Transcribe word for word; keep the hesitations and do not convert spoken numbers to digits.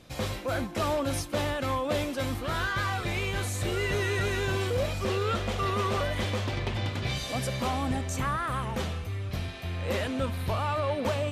We're gonna spread our wings and fly real soon. Once upon a time, in the faraway